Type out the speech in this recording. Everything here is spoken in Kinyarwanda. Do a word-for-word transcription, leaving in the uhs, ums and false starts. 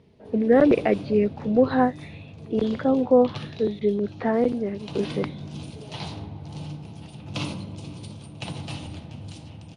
umwami agiye kumuha imbwa ngo zimutanyaguze